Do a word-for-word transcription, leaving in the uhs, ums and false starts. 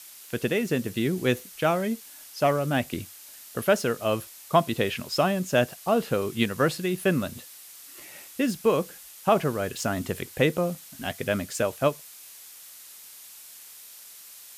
for today's interview with Jari Saramäki, Professor of Computational Science at Aalto University, Finland. His book, How to Write a Scientific Paper, an Academic Self-Help